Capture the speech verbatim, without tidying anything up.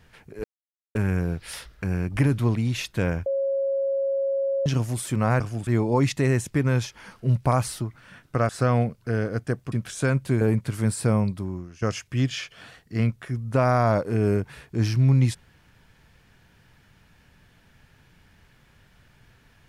uh, uh, gradualista, revolucionário, ou isto é apenas um passo para a ação, uh, até por interessante a intervenção do Jorge Pires, em que dá uh, as munições